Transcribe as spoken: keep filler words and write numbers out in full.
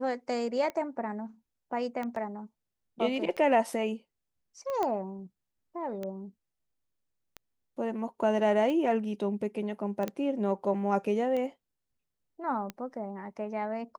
Pues, te diría temprano, para ir temprano. Yo Ok. diría que a las seis Sí, está bien. podemos cuadrar ahí alguito, un pequeño compartir, no como aquella vez. No, porque aquella vez